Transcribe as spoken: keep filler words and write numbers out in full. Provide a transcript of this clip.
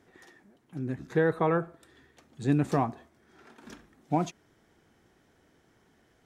and the clear colour is in the front. Once